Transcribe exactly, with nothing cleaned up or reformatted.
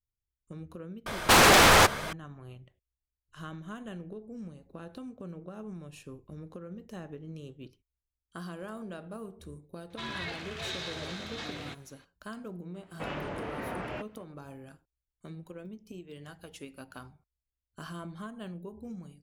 omu kilomita abiri na mwenda. Aha muhanda nigwo gumwe kwata omukono gwa bumosho omu kilomita abiri n'ibiri. Aha roundabout kwata omuhanda gw'okushoheramu gw'okubanza kandi ogume aha ruguuto rwa Fort Portal Mbarara omu kilomita ibiri n'akacweka kamwe. Aha muhanda nigwo gumwe